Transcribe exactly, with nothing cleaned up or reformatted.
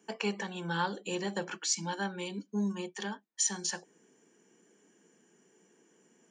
Aquest animal era d'aproximadament un metre sense cua.